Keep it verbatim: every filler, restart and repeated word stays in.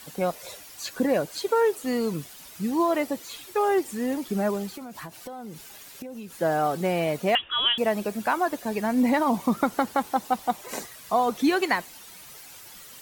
같아요. 그래요. 칠월쯤, 유월에서 칠월쯤 김할고는 시험을 봤던 기억이 있어요. 네, 대학이라니까 좀 까마득하긴 한데요. 어, 기억이 나.